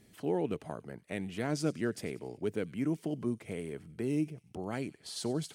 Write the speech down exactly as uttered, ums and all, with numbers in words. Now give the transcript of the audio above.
floral department and jazz up your table with a beautiful bouquet of big, bright, sourced